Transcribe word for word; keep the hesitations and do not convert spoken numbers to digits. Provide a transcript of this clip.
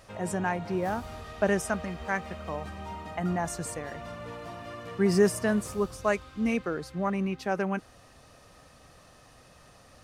as an idea, but as something practical and necessary. Resistance looks like neighbors warning each other when